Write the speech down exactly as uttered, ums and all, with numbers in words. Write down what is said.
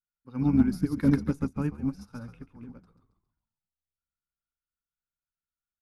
Vraiment ne laisser aucun espace à Paris, pour moi, ce sera la clé pour les battre.